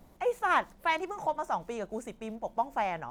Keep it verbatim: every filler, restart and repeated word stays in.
ไอสัตว์แฟนที่เพิ่งคบมาสองปีกับกูสิบปีมึงปกป้องแฟนเหรอ